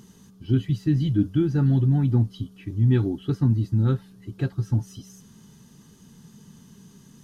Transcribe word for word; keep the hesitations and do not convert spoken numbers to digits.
Je suis saisi de deux amendements identiques, numéros soixante-dix-neuf et quatre cent six.